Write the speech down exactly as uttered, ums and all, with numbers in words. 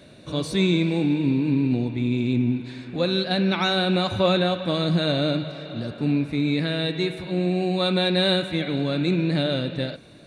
خصيم مبين والأنعام خلقها لكم فيها دفء ومنافع ومنها تأكلون